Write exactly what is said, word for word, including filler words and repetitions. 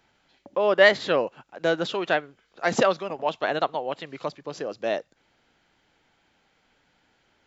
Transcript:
Oh, that show. The the show which I'm I said I was going to watch but ended up not watching because people said it was bad.